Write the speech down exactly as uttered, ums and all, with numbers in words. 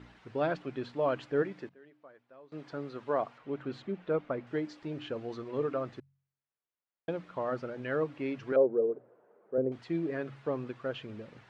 The blast would dislodge thirty to thirty-five thousand tons of rock, which was scooped up by great steam shovels and loaded onto of cars on a narrow gauge railroad running to and from the crushing mill.